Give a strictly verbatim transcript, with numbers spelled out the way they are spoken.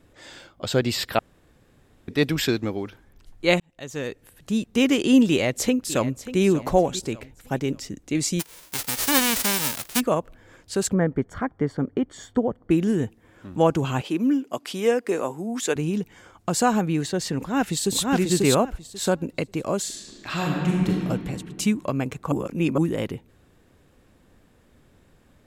Og så er de skræmt. Det er du siddet med, Ruth. Ja, altså, fordi det, det egentlig er tænkt som, det er, tænkt det er jo et kobberstik fra den tid. Det vil sige, hvis man kigger op, så skal man betragte det som et stort billede, hmm. hvor du har himmel og kirke og hus og det hele. Og så har vi jo så scenografisk så splittet det op, sådan at det også har en dybde og et perspektiv, og man kan komme ned ud af det.